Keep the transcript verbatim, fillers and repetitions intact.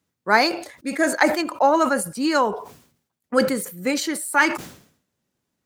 right? Because I think all of us deal with this vicious cycle